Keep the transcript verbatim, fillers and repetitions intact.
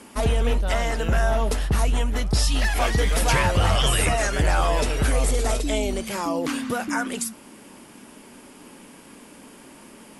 I am an animal. I am the chief of the tribe like a Seminole. Crazy like Anaco, but I'm ex